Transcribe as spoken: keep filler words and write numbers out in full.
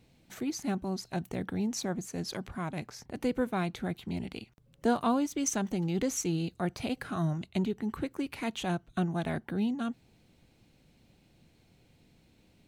free samples of their green services or products that they provide to our community. There'll always be something new to see or take home, and you can quickly catch up on what our green non-